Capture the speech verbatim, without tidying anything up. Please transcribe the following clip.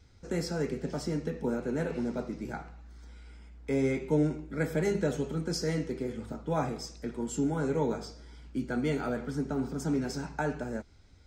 certeza de que este paciente pueda tener una hepatitis A. Eh, con referente a su otro antecedente, que es los tatuajes, el consumo de drogas y también haber presentado unas transaminasas altas de